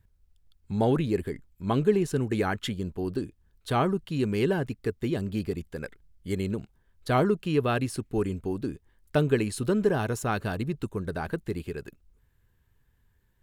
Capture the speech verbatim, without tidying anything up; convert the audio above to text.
மௌரியர்கள் மங்களேசனுடைய ஆட்சியின் போது சாளுக்கிய மேலாதிக்கத்தை அங்கீகரித்தனர், எனினும் சாளுக்கிய வாரிசுப் போரின் போது தங்களை சுதந்திர அரசாக அறிவித்துக் கொண்டதாகத் தெரிகிறது.